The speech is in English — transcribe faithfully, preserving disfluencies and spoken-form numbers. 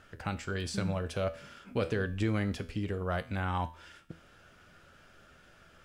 the country, similar to what they're doing to Peter right now.